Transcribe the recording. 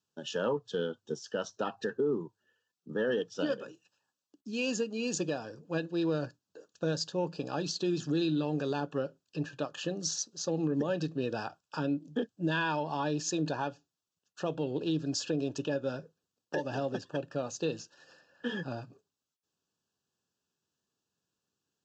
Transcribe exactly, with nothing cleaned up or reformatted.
the show to discuss Doctor Who. Very excited. Yeah, but years and years ago, when we were first talking, I used to do these really long, elaborate introductions. Someone reminded me of that. And now I seem to have trouble even stringing together what the hell this podcast is. Uh,